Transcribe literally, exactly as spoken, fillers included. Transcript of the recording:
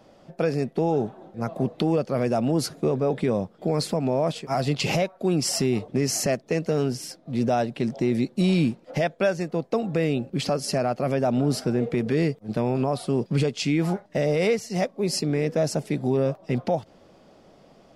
Apresentou na cultura, através da música, que o Belchior, com a sua morte, a gente reconhecer nesses setenta anos de idade que ele teve e representou tão bem o estado do Ceará através da música do M P B. Então o nosso objetivo é esse reconhecimento a essa figura importante.